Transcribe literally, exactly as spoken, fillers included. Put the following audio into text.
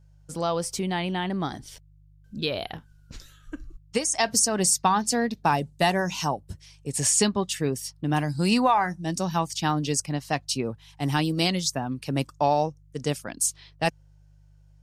as low as two ninety-nine a month. Yeah. This episode is sponsored by BetterHelp. It's a simple truth. No matter who you are, mental health challenges can affect you, and how you manage them can make all the difference. That's